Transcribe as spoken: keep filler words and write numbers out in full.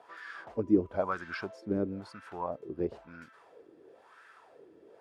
und die auch teilweise geschützt werden müssen vor rechten